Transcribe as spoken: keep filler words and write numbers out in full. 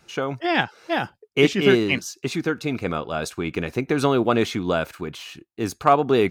show. Yeah, yeah. It issue thirteen. Is issue thirteen came out last week, and I think there's only one issue left, which is probably a